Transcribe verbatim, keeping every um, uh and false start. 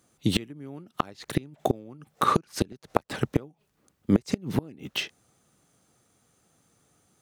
ییٚلہِ میون آیِس کرٛیٖم کوٗن کھٕر ژٔلِتھ پتھر پیوٚو، مےٚ ژھیٚنۍ وٲنِج۔